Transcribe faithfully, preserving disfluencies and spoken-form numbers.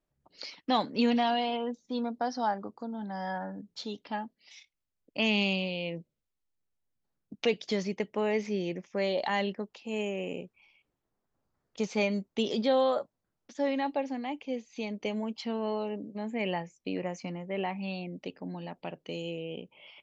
No, y una vez sí me pasó algo con una chica, eh, pues yo sí te puedo decir, fue algo que, que sentí, yo soy una persona que siente mucho, no sé, las vibraciones de la gente, como la parte